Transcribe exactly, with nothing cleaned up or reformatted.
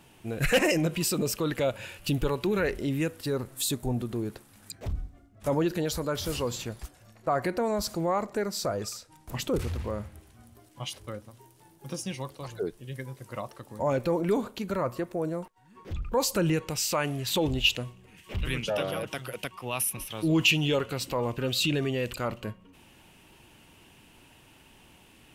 написано, сколько температура и ветер в секунду дует. Там будет, конечно, дальше жестче. Так, это у нас квартер сайз. А что это такое? А что это? Это снежок тоже. А или это град какой-то? А, это легкий град, я понял. Просто лето, Санни, солнечно. Блин, да, да, так, так, так классно сразу. Очень ярко стало, прям сильно меняет карты.